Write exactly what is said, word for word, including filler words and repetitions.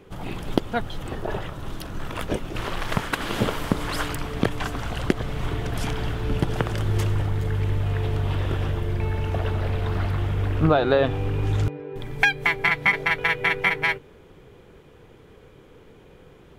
Tack. Dậy lên.